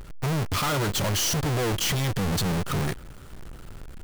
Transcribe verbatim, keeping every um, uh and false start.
Pirates are Super Bowl champions in their career.